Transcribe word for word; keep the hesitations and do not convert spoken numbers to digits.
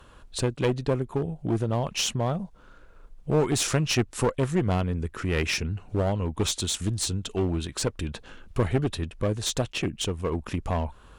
said Lady Delacour, with an arch smile. Or is friendship for every man in the creation, one Augustus Vincent always excepted, prohibited by the statutes of Oakley Park?